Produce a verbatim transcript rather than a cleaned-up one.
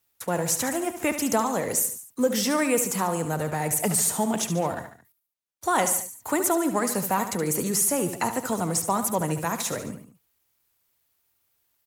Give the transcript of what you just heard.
Sweater starting at fifty dollars, luxurious Italian leather bags, and so much more. Plus, Quince only works with factories that use safe, ethical, and responsible manufacturing.